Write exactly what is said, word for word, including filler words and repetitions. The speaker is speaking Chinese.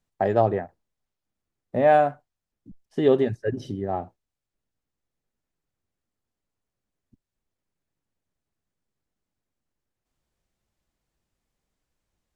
排到两，哎呀，是有点神奇啦。